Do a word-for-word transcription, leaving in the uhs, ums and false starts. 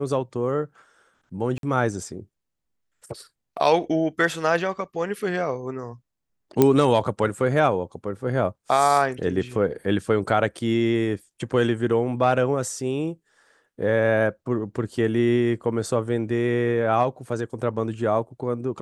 os autores, bom demais, assim. Al- O personagem Al Capone foi real, ou não? O, não, o Al Capone foi real, o Al Capone foi real. Ah, Ele entendi. foi, ele foi um cara que, tipo, ele virou um barão assim, é, por- porque ele começou a vender álcool, fazer contrabando de álcool quando